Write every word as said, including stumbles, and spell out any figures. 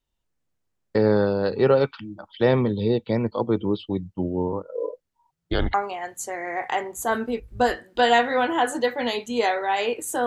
آه، ايه رأيك في الافلام اللي هي كانت ابيض واسود و يعني. Wrong answer, and some people, but but everyone has a different idea, right? So